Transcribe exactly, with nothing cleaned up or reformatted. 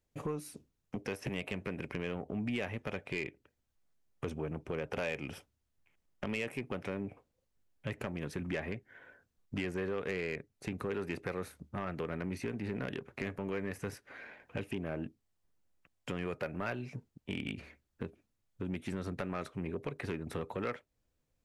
hijos, entonces tenía que emprender primero un viaje para que, pues bueno, pueda traerlos. A medida que encuentran el camino hacia el viaje, diez de los, eh, cinco de los diez perros abandonan la misión, dicen, no, yo por qué me pongo en estas, al final yo no vivo tan mal y eh, los michis no son tan malos conmigo porque soy de un solo color.